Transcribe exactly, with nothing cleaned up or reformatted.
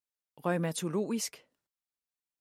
Reumatologisk